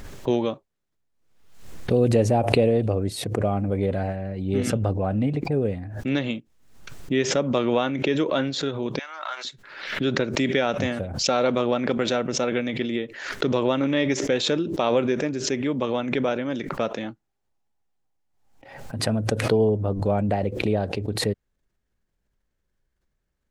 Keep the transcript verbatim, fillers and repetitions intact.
होगा। तो जैसे आप कह रहे हो भविष्य पुराण वगैरह है, ये हम्म। सब भगवान ने ही लिखे हुए हैं? नहीं, ये सब भगवान के जो अंश होते हैं ना, अंश जो धरती पे आते अच्छा। हैं सारा भगवान का प्रचार प्रसार करने के लिए, तो भगवान उन्हें एक स्पेशल पावर देते हैं जिससे कि वो भगवान के बारे में लिख पाते हैं। अच्छा, मतलब तो भगवान डायरेक्टली आके कुछ